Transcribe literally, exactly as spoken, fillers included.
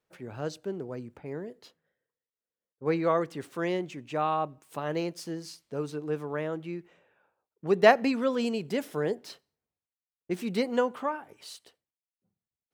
for your husband, the way you parent, the way you are with your friends, your job, finances, those that live around you. Would that be really any different if you didn't know Christ?